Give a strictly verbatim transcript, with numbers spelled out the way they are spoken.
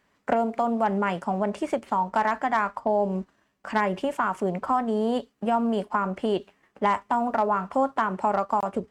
เริ่มต้นวันใหม่ของวันที่สิบสองกรกฎาคมใครที่ฝ่าฝืนข้อนี้ย่อมมีความผิดและต้องระวังโทษตามพรกฉุก